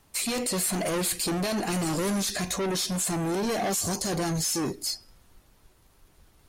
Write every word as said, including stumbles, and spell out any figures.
Vierte von elf Kindern einer römisch-katholischen Familie aus Rotterdam-Zuid.